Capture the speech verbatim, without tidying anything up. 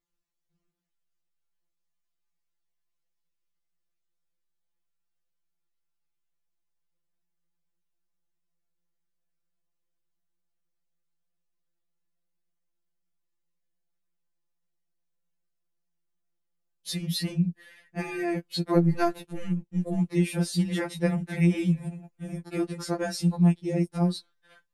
Sim, sim. É, você pode me dar tipo, um, um contexto assim, eles já te deram um treino, é, porque eu tenho que saber assim como é que é e tal.